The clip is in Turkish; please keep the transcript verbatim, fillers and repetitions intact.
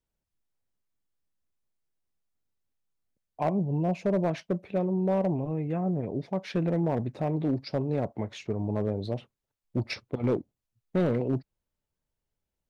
Abi bundan sonra başka planım var mı? Yani ufak şeylerim var. Bir tane de uçanını yapmak istiyorum buna benzer. Uçup böyle hı, uç-